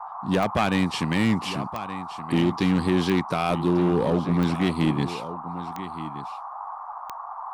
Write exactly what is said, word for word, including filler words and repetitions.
E aparentemente, e aparentemente eu tenho rejeitado eu tenho algumas rejeitado guerrilhas. Algumas guerrilhas.